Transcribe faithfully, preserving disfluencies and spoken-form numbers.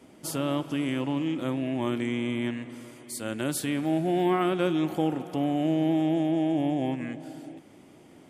أساطير الأولين سنسمه على الخرطوم